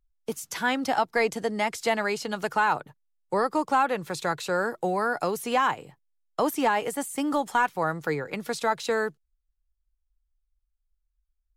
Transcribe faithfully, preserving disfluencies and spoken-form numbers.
It's time to upgrade to the next generation of the cloud. Oracle Cloud Infrastructure, or O C I. O C I is a single platform for your infrastructure,